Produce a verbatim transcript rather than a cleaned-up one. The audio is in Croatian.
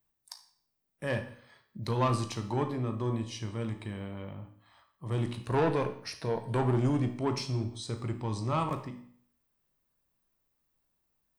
E, dolazeća godina donijet će velike, veliki prodor, što dobri ljudi počnu se pripoznavati